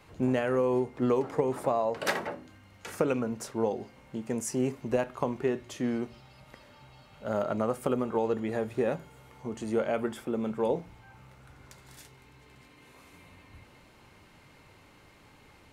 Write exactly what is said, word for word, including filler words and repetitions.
narrow, low profile filament roll. You can see that compared to uh, another filament roll that we have here, which is your average filament roll.